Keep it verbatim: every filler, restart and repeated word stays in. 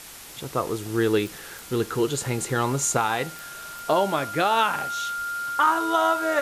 which I thought was really, really cool. It just hangs here on the side. Oh my gosh! I love it!